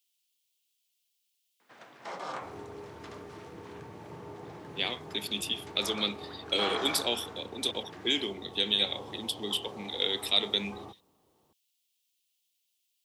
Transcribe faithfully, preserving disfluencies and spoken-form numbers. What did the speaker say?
Ja, definitiv. Also man, äh, uns auch, äh, uns auch Bildung, wir haben ja auch eben drüber gesprochen, äh, gerade wenn